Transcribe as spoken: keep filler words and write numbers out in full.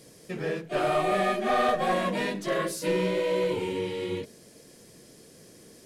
But thou in heaven intercede.